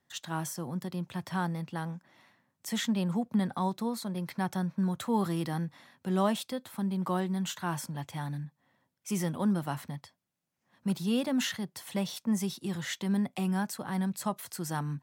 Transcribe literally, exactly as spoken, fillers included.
Straße unter den Platanen entlang, zwischen den hupenden Autos und den knatternden Motorrädern, beleuchtet von den goldenen Straßenlaternen. Sie sind unbewaffnet. Mit jedem Schritt flechten sich ihre Stimmen enger zu einem Zopf zusammen,